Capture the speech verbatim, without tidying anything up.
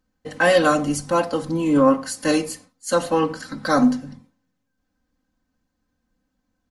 The island is part of New York State's Suffolk County.